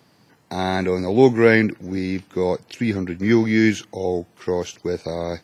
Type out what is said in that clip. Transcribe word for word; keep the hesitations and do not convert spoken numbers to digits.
And on the low ground we've got three hundred muleyus all crossed with a